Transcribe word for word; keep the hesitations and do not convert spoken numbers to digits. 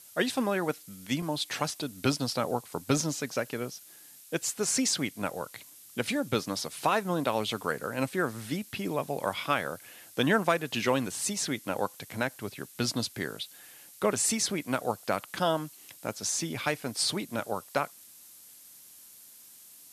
Are you familiar with the most trusted business network for business executives? It's the C-Suite Network. If you're a business of five million dollars or greater, and if you're a V P level or higher, then you're invited to join the C-Suite Network to connect with your business peers. Go to c suite network dot com. That's a C-suite network dot com.